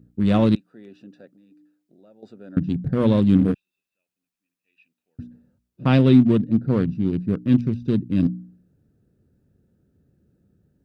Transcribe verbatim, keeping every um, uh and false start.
reality creation technique, levels of energy, parallel universe communication course. Highly would encourage you, if you're interested in